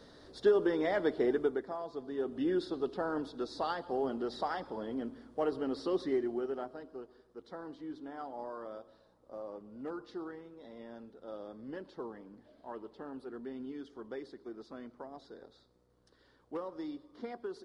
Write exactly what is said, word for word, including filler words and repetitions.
still being advocated, but because of the abuse of the terms disciple and discipling and what has been associated with it, I think the, the terms used now are uh, uh, nurturing and uh, mentoring are the terms that are being used for basically the same process. Well, the campus